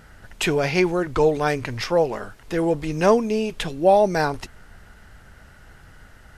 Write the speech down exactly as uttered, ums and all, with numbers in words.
to a Hayward Goldline controller. There will be no need to wall mount